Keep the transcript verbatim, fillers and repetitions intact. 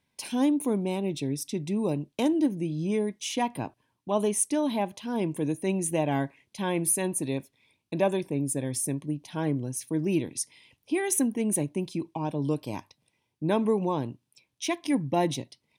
Time for managers to do an end-of-the-year checkup while they still have time for the things that are time-sensitive and other things that are simply timeless for leaders. Here are some things I think you ought to look at. Number one, check your budget.